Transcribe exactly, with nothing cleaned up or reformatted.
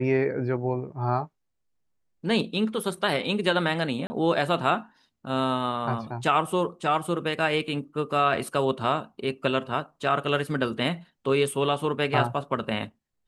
ये जो बोल, हाँ। नहीं, इंक तो सस्ता है, इंक ज़्यादा महंगा नहीं है। वो ऐसा था, अच्छा। चार सौ चार सौ रुपये का एक इंक का इसका वो था। एक कलर था, चार कलर इसमें डलते हैं, तो ये सोलह सौ रुपये के हाँ। आसपास पड़ते हैं।